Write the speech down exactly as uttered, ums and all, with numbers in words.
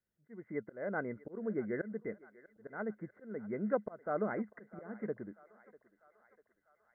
விஷயத்துல நான் என் பொறுமையை இழந்துட்டேன். இதனால கிச்சன்ல எங்க பார்த்தாலும் ஐஸ் கட்டியா கிடக்குது.